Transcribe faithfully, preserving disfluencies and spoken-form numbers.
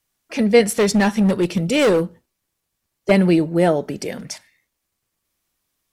convinced there's nothing that we can do, then we will be doomed.